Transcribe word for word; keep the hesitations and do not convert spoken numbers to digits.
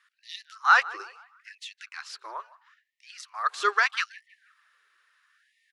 Slightly, answered the Gascon. These marks are regular.